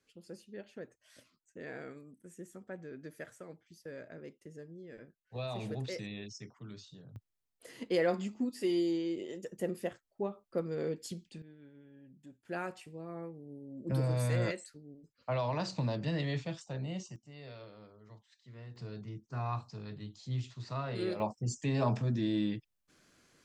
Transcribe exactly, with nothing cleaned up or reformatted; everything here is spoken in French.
Je trouve ça super chouette. C'est euh, c'est sympa de, de faire ça en plus euh, avec tes amis. euh, Ouais, c'est en chouette. groupe, Et, c'est c'est cool aussi. euh. et alors, du coup, c'est... t'aimes faire quoi comme euh, type de, de plat, tu vois, ou, ou de Euh, recette ou... alors là, ce qu'on a bien aimé faire cette année, c'était euh, genre tout ce qui va être euh, des tartes, euh, des quiches, tout ça. Et Mm. alors tester un peu des,